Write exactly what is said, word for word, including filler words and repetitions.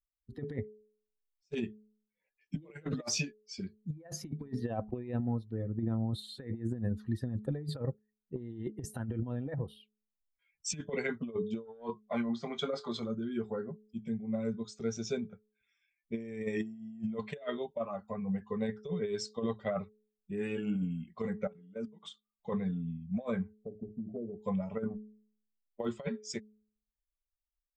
U T P. Sí. Y por ejemplo, así, sí. Y así pues ya podíamos ver, digamos, series de Netflix en el televisor eh, estando el modem lejos. Sí, por ejemplo, yo, a mí me gustan mucho las consolas de videojuego y tengo una Xbox trescientos sesenta. Eh, y lo que hago para cuando me conecto es colocar el, conectar el Xbox con el modem, porque si juego con la red Wi-Fi se